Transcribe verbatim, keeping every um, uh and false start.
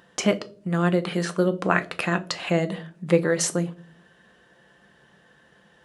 Tit nodded his little black-capped head vigorously.